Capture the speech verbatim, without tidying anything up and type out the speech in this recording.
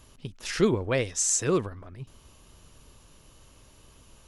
He threw away his silver money.